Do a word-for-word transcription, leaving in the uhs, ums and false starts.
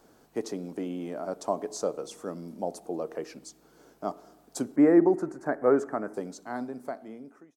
hitting the uh, target servers from multiple locations. Now, to be able to detect those kind of things, and in fact the increase